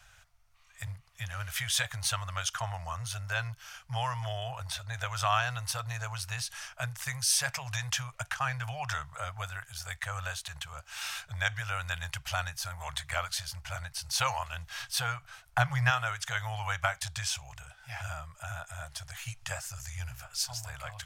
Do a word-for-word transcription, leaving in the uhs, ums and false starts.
in, you know, in a few seconds, some of the most common ones, and then more and more, and suddenly there was iron, and suddenly there was this, and things settled into a kind of order, uh, whether it was they coalesced into a, a nebula and then into planets and on to galaxies and planets and so on. And so, and we now know it's going all the way back to disorder, yeah. um, uh, uh, to the heat death of the universe, as oh they like God. to